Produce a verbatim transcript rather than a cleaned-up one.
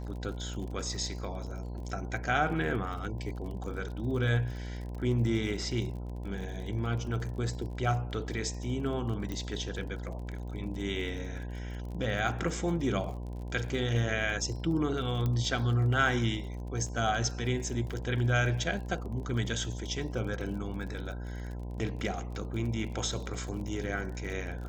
buttato su qualsiasi cosa, tanta carne ma anche comunque verdure, quindi sì, eh, immagino che questo piatto triestino non mi dispiacerebbe proprio, quindi eh, beh, approfondirò. Perché se tu non, diciamo, non hai questa esperienza di potermi dare la ricetta, comunque mi è già sufficiente avere il nome del, del piatto, quindi posso approfondire anche